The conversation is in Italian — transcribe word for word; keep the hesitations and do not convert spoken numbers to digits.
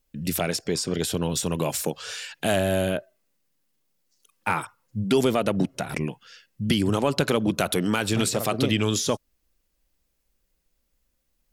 di fare spesso perché sono, sono goffo. Eh, A, dove vado a buttarlo? B, una volta che l'ho buttato, immagino sia fatto di non so